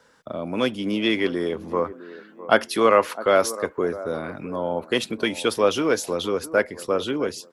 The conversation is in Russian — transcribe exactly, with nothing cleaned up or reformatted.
А, многие не верили в актеров, в каст какой-то, но в конечном итоге всё сложилось, сложилось так, как сложилось.